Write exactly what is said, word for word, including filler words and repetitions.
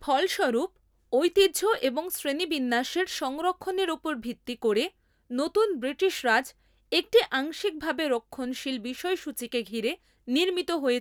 ফলস্বরূপ, ঐতিহ্য এবং শ্রেণিবিন্যাসের সংরক্ষণের ওপর ভিত্তি করে নতুন ব্রিটিশ রাজ একটি আংশিকভাবে রক্ষণশীল বিষয়সূচিকে ঘিরে নির্মিত হয়েছিল।